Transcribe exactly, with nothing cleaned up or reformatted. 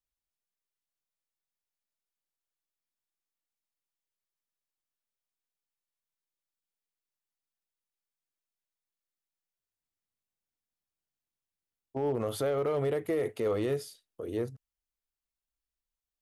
Uh, no sé, bro, mira que, que hoy es, hoy es